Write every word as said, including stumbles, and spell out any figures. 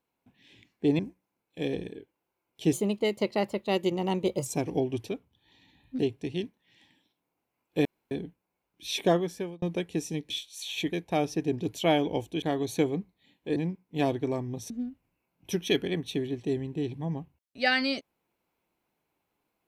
benim e, kesinlikle tekrar tekrar dinlenen bir eser oldu. Lake the Hill. E, Chicago seven'ı da kesinlikle tavsiye ederim. The Trial of the Chicago seven'in yargılanması. Hı hı. Türkçe böyle mi çevrildi emin değilim ama. Yani